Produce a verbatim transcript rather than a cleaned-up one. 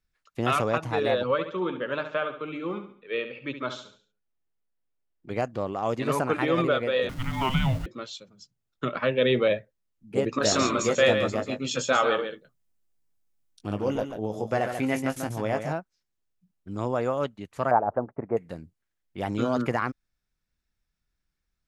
في انا ناس اعرف حد هواياتها لعب. هوايته اللي بيعملها فعلا كل يوم بيحب يتمشى. بجد والله، او دي يعني هو مثلا كل حاجه يوم غريبه بقى جدا. بيتمشى مثلا. حاجه غريبه يعني. وبيتمشى جدا جدا مسافات مثلا، ممكن بجد. يتمشى ساعه ويرجع. انا بقول لك، وخد بالك في ناس مثلا هواياتها ان هو يقعد يتفرج على افلام كتير جدا، يعني يقعد امم كده